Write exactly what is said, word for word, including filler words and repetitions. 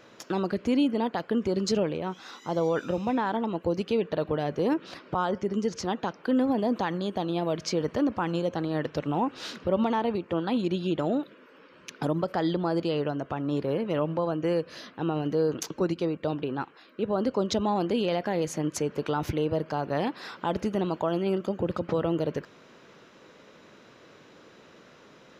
நமக்கு திரியுதுன்னா டக்குன்னு தெரிஞ்சிடும் இல்லையா, அதை ரொம்ப நேரம் நம்ம கொதிக்க விட்டுறக்கூடாது. பால் திரிஞ்சிருச்சுன்னா டக்குன்னு வந்து அந்த தண்ணியை தனியாக வடித்து எடுத்து அந்த பன்னீரை தனியாக எடுத்துடணும். ரொம்ப நேரம் விட்டோம்னா இறுகிடும், ரொம்ப கல் மாதிரி ஆகிடும் அந்த பன்னீர், ரொம்ப வந்து நம்ம வந்து கொதிக்க விட்டோம் அப்படின்னா. இப்போ வந்து கொஞ்சமாக வந்து ஏலக்காய் எசன்ஸ் சேர்த்துக்கலாம் ஃப்ளேவருக்காக. அடுத்து இது நம்ம குழந்தைங்களுக்கும் கொடுக்க போகிறோங்கிறதுக்கு